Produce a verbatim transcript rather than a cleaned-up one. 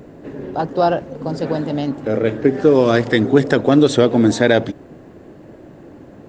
actuar consecuentemente. Respecto a esta encuesta, ¿cuándo se va a comenzar a aplicar?